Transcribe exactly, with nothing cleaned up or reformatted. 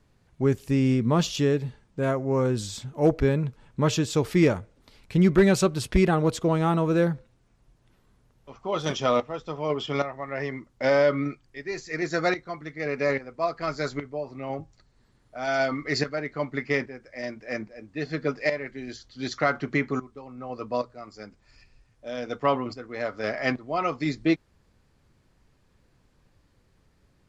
with the masjid that was open, Masjid Sophia. Can you bring us up to speed on what's going on over there? Of course, inshallah. First of all, Bismillah ar-Rahman ar-Rahim. Um, it is it is a very complicated area. The Balkans, as we both know, um, is a very complicated and, and, and difficult area to, to describe to people who don't know the Balkans and uh, the problems that we have there. And one of these big